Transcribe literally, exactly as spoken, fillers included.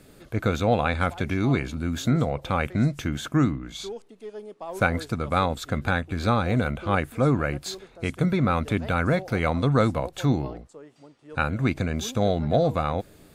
because all I have to do is loosen or tighten two screws. Thanks to the valve's compact design and high flow rates, it can be mounted directly on the robot tool. And we can install more valves